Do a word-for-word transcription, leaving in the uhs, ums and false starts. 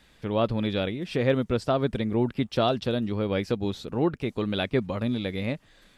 शुरुआत होने जा रही है। शहर में प्रस्तावित रिंग रोड की चाल चलन जो है भाई साहब उस रोड के कुल मिला के बढ़ने लगे हैं।